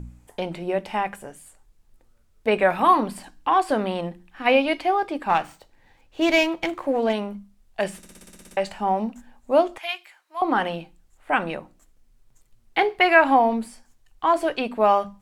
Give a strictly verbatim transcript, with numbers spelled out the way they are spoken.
into your taxes. Bigger homes also mean higher utility cost. Heating and cooling a sized home will take more money from you. And bigger homes also equal